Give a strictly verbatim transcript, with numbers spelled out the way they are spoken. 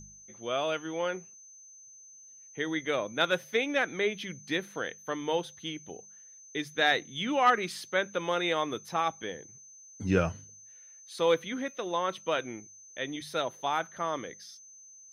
Well, everyone, here we go. Now, the thing that made you different from most people is that you already spent the money on the top end. Yeah. So if you hit the launch button and you sell five comics